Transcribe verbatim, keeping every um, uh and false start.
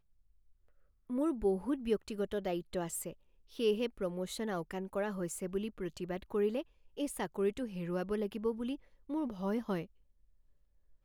মোৰ বহুত ব্যক্তিগত দায়িত্ব আছে সেয়েহে প্ৰমোশ্যন আওকাণ কৰা হৈছে বুলি প্ৰতিবাদ কৰিলে এই চাকৰিটো হেৰুৱাব লাগিব বুলি মোৰ ভয় হয়।